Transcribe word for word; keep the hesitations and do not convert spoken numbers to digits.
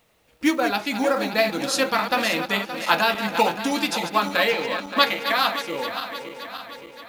Più bella figura vendendoli separatamente ad altri fottuti cinquanta euro. Ma che cazzo!